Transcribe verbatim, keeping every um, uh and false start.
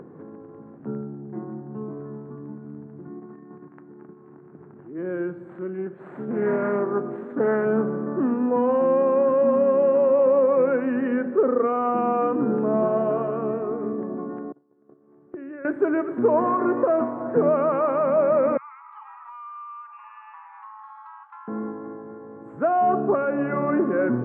Если в сердце ноет рана, если взор тоска, запою я